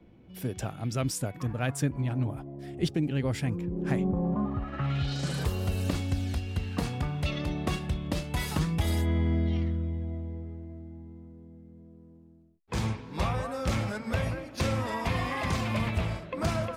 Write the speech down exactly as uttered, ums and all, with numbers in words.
Filter am Samstag, den dreizehnten Januar. Ich bin Gregor Schenk. Hi.